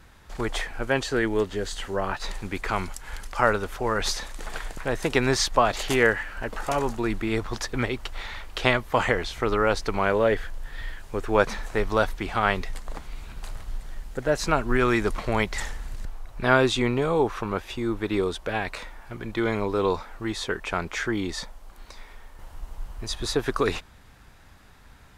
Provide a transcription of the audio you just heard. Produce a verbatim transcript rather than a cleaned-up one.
which eventually will just rot and become part of the forest. But I think in this spot here, I'd probably be able to make campfires for the rest of my life with what they've left behind. But that's not really the point. Now, as you know from a few videos back, I've been doing a little research on trees, and specifically